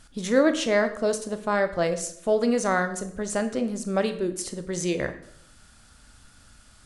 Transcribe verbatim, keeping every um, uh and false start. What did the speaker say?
He drew a chair close to the fireplace, folding his arms and presenting his muddy boots to the brazier.